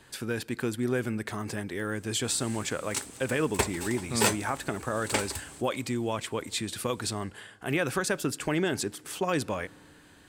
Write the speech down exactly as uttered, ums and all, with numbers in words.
for this because we live in the content era. There's just so much like available to you, really. Mm. So you have to kind of prioritize what you do watch, what you choose to focus on. And yeah, the first episode's twenty minutes. It flies by.